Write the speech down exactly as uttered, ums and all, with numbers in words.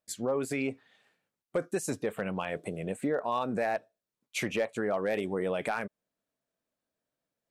rosy. But this is different in my opinion. If you're on that trajectory already where you're like, I'm